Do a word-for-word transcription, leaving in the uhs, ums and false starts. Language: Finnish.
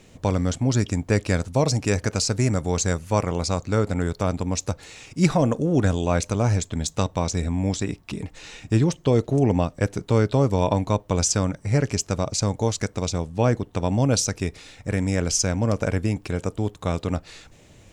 paljon myös musiikin tekijänä. Varsinkin ehkä tässä viime vuosien varrella sä oot löytänyt jotain tuommoista ihan uudenlaista lähestymistapaa siihen musiikkiin. Ja just toi kulma, että toi Toivoa on kappale, se on herkistävä, se on koskettava, se on vaikuttava monessakin eri mielessä ja monelta eri vinkkeliltä tutkailtuna.